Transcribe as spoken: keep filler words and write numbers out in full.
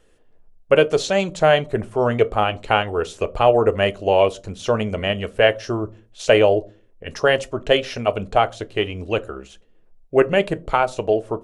but at the same time conferring upon Congress the power to make laws concerning the manufacture, sale, and transportation of intoxicating liquors, would make it possible for